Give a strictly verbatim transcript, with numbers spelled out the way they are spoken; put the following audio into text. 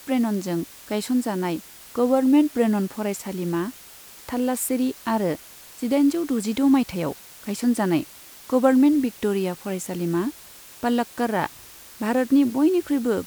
ब्रेननजों गायसनजानाय government Brennan फरायसालिमा, थालास्सेरी आरो जिदाइनजौ द'जिद' मायथाइयाव गायसनजानाय गभर्नमेन्ट भिक्ट'रिया फरायसालिमा, पलक्कड़आ भारतनि बयनिख्रुइबो